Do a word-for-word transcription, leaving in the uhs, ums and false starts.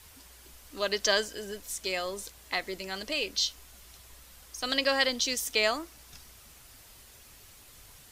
what it does is it scales everything on the page. So I'm going to go ahead and choose scale.